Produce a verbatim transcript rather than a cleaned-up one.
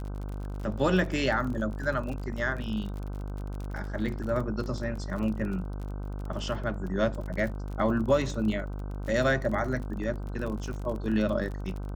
طب بقول لك ايه يا عم، لو كده انا ممكن يعني اخليك تجرب الداتا ساينس، يعني ممكن ارشح لك فيديوهات وحاجات او البايثون يعني. فايه رايك ابعت لك فيديوهات وكده وتشوفها وتقول لي ايه رايك فيها؟